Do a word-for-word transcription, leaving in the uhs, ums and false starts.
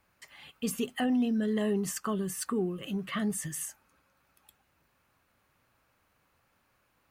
is the only Malone Scholars School in Kansas.